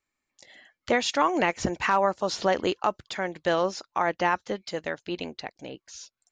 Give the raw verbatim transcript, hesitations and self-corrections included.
Their strong necks and powerful, slightly upturned bills are adapted to their feeding techniques.